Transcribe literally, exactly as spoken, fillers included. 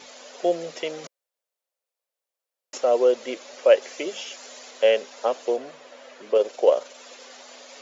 home team sour deep fried fish, and apam berkuah.